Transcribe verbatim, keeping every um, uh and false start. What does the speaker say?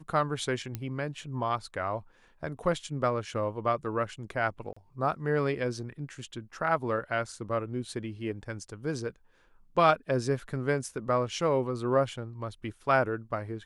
conversation, he mentioned Moscow and questioned Balashov about the Russian capital, not merely as an interested traveler asks about a new city he intends to visit, but as if convinced that Balashov, as a Russian, must be flattered by his